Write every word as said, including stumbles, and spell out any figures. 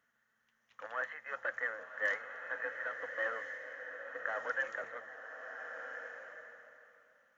Como ese idiota que, que ahí salió tirando pedos, se cagó en el calzón.